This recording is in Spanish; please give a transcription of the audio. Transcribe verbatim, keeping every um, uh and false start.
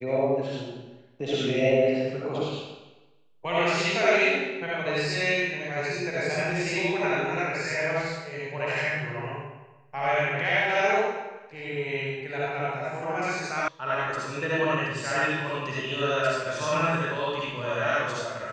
de su, de su idea y ese tipo de cosas. Bueno, sí, está bien, me parece, me parece interesante. Sigo con algunas reservas, eh, por ejemplo, ¿no? A ver, me queda claro que, que las plataformas están a la cuestión de monetizar el contenido de las personas de todo tipo de edad, o sea,